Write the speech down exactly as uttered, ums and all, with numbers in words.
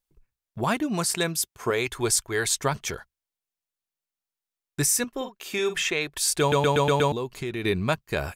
Why do Muslims pray to a square structure? The simple cube-shaped stone located in Mecca